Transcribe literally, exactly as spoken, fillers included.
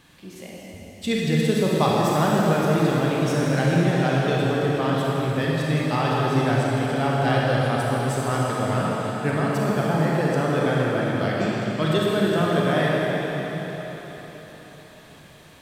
chief justice of Pakistan Abbasi जमानी की सरबराही में अदालत हुकूमत पाँच रुकनी बेंच ने आज वज़ीर आज़म के खिलाफ दायर दरखास्तों की समाअत के दौरान रिमांड में कहा है कि इल्ज़ाम लगाने वाली पार्टी और जिस पर इल्ज़ाम लगाया